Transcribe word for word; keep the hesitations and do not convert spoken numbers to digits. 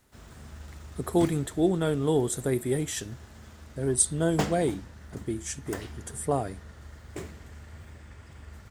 According to all known laws of aviation, there is no way a bee should be able to fly.